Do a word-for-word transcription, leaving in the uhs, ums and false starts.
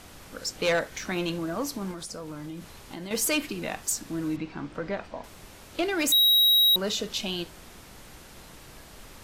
There are training wheels when we're still learning, and there's safety nets when we become forgetful. In a recent militia chain